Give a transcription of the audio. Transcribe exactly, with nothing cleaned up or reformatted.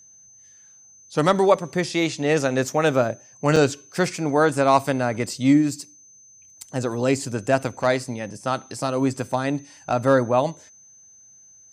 So remember what propitiation is, and it's one of a, one of those Christian words that often uh, gets used as it relates to the death of Christ, and yet it's not, it's not always defined uh, very well.